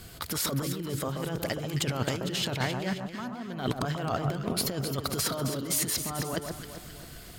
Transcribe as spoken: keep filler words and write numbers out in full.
اقتصادي لظاهرة الهجرة غير الشرعية. معنا من القاهرة أيضا أستاذ الاقتصاد والاستثمار